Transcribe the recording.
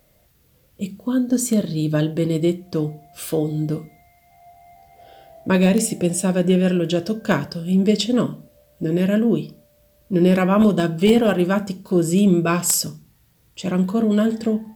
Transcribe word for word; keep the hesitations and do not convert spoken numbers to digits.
E quando si arriva al benedetto fondo, magari si pensava di averlo già toccato, e invece no, non era lui. Non eravamo davvero arrivati così in basso. C'era ancora un altro